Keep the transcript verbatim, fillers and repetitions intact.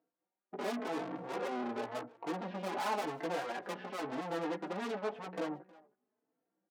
كنت شاشة أعلى من كده، يعني كان شاشة جديدة ده ما ينفعش فيه الكلام ده.